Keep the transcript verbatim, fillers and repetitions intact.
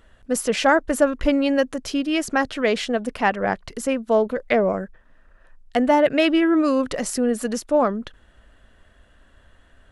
Mister Sharp is of opinion that the tedious maturation of the cataract is a vulgar error, and that it may be removed as soon as it is formed.